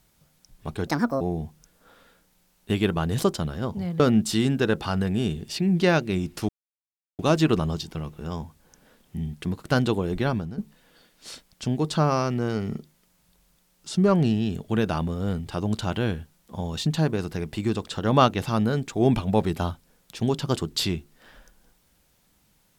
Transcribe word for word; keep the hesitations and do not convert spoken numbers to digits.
막 결정하고 얘기를 많이 했었잖아요. 네네. 그런 지인들의 반응이 신기하게 이 두 가지로 나눠지더라고요. 음, 좀 극단적으로 얘기를 하면은 중고차는 수명이 오래 남은 자동차를 어, 신차에 비해서 되게 비교적 저렴하게 사는 좋은 방법이다. 중고차가 좋지.